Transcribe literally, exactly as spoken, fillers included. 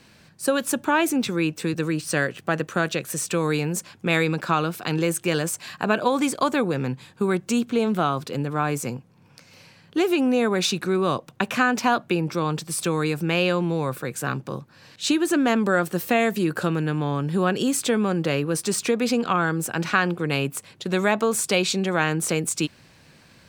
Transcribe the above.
So it's surprising to read through the research by the project's historians, Mary McAuliffe and Liz Gillis, about all these other women who were deeply involved in the Rising. Living near where she grew up, I can't help being drawn to the story of May O'Moore, for example. She was a member of the Fairview Cumann na mBan who on Easter Monday was distributing arms and hand grenades to the rebels stationed around Saint Stephen's.